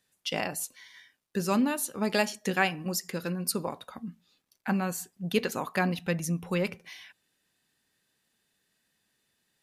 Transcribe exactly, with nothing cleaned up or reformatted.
Jazz. Besonders, weil gleich drei Musikerinnen zu Wort kommen. Anders geht es auch gar nicht bei diesem Projekt.